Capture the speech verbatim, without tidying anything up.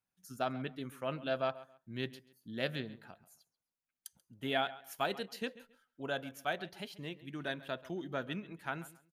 zusammen mit dem Frontlever mit leveln kannst. Der zweite Tipp oder die zweite Technik, wie du dein Plateau überwinden kannst,